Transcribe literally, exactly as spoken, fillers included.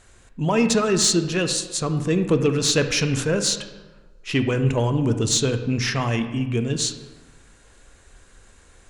"Might I suggest something for the reception fest?" she went on with a certain shy eagerness.